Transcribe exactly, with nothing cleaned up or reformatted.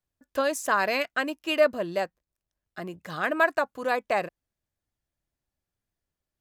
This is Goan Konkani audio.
थंय सारें आनी किडे भल्ल्यात, आनी घाण मारता पुराय टॅर्रासाचेर.